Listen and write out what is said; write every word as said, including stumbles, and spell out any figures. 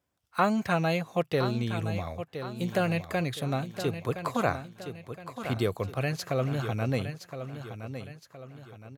आं थानाय ह'टेलनि रुमाव इन्टारनेट कानेक्सनआ जोबोद खरा। भिडिअ' कनफारेन्स खालामनो हानानै